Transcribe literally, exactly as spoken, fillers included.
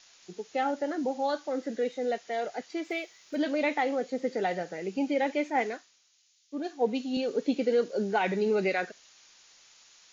तो क्या होता है ना, बहुत कंसंट्रेशन लगता है और अच्छे से, मतलब मेरा टाइम अच्छे से चला जाता है। लेकिन तेरा कैसा है ना, तूने हॉबी की थी कि तेरे गार्डनिंग वगैरह का?